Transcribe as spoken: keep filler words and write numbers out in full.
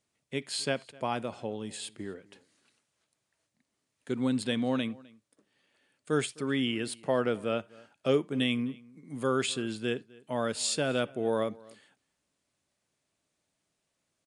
except by the Holy Spirit. Good Wednesday morning. Verse three is part of the opening verses that are a setup or a